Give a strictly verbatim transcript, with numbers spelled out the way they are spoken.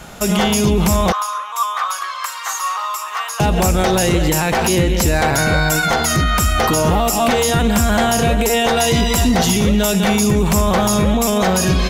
बनल जाके चाँद कह के अन्हार गेलै जिंदगी हमर।